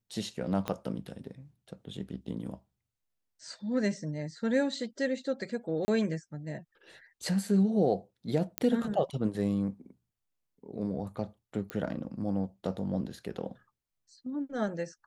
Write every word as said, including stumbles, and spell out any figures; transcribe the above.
知識はなかったみたいで、チャット ジーピーティー には。そうですね。それを知ってる人って結構多いんですかね。ジャズをやってる方はうん。多分全員分かるくらいのものだと思うんですけど、そうなんですか。